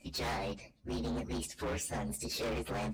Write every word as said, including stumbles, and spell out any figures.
He tried, leaving at least four sons to share his land.